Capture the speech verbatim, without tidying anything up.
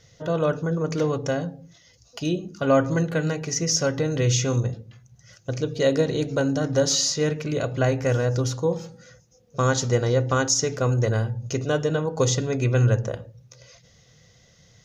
Data allotment मतलब होता है कि अलॉटमेंट करना किसी सर्टेन रेशियो में, मतलब कि अगर एक बंदा दस शेयर के लिए अप्लाई कर रहा है तो उसको पाँच देना या पाँच से कम देना, कितना देना वो क्वेश्चन में गिवन रहता है।